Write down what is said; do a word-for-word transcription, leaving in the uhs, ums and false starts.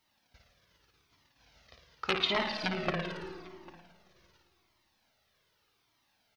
Скачать игры.